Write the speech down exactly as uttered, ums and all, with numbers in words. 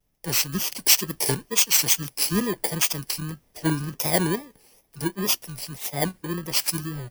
Das wichtigste Bekenntnis ist das Nicene Konstantinopolitanum mit der ursprünglichen Form ohne das Ziliar.